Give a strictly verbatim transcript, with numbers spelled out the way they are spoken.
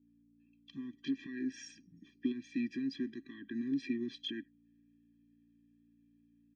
After five plus seasons with the Cardinals, he was traded